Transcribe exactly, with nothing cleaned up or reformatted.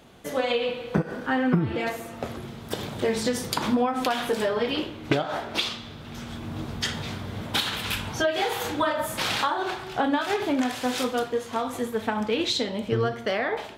This way, I don't know, I guess there's just more flexibility. Yeah. So I guess what's uh, another thing that's special about this house is the foundation. If you mm-hmm. look there,